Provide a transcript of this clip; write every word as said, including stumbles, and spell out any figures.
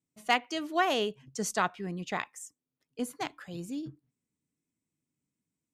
effective way to stop you in your tracks. Isn't that crazy?